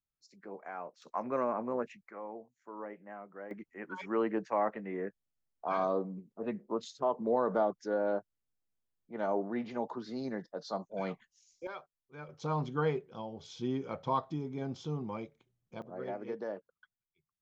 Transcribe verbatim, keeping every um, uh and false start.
to go out. So I'm gonna I'm gonna let you go for right now, Greg. It was really good talking to you. Um, I think let's talk more about uh, you know, regional cuisine at, at some point. Yeah, yeah, it sounds great. I'll see. I'll talk to you again soon, Mike. Have a, great have a good day.